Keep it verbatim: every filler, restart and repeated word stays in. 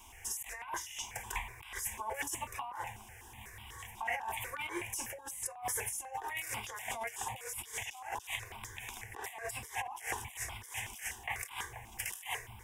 Smash, throw into the pot. I have three to four stalks of celery, which are going to coarsely cut. Add to the pot.